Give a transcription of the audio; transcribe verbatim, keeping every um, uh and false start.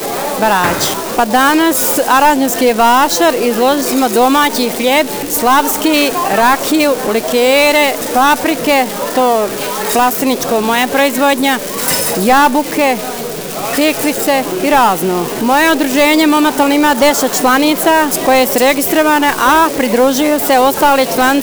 Brač. Pa danas Aranđelovski vašar izložili smo domaći hljeb, slavski, rakiju, likere, paprike, to plasteničko moja proizvodnja, jabuke, tikvice i razno. Moje udruženje momentalno ima deset članica koje su registrovane, a pridružuju se ostale članice